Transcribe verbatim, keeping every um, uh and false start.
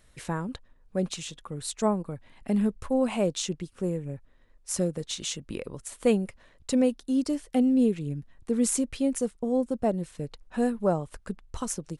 He found when she should grow stronger and her poor head should be clearer, so that she should be able to think, to make Edith and Miriam the recipients of all the benefit her wealth could possibly